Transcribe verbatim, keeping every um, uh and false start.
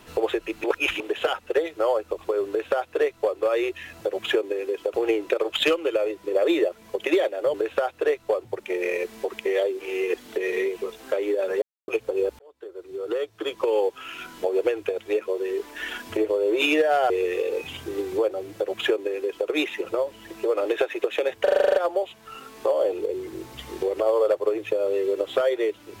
como se tituló, un desastre, ¿no? Esto fue un desastre cuando hay interrupción de, de una interrupción de la, de la vida cotidiana, ¿no? Un desastre cuando, porque porque hay este, pues, caída de árboles, caída de postes, vertido eléctrico, obviamente riesgo de riesgo de vida, eh, y bueno, interrupción de, de servicios, ¿no? Y bueno, en esa situación estamos, ¿no? El, el gobernador de la provincia de Buenos Aires